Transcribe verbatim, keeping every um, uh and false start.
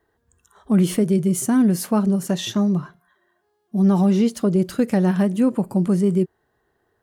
On lui fait des dessins le soir dans sa chambre. On enregistre des trucs à la radio pour composer des